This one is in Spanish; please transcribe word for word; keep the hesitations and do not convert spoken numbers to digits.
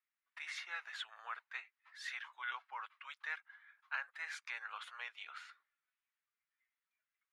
noticia de su muerte circuló por Twitter antes que en los medios.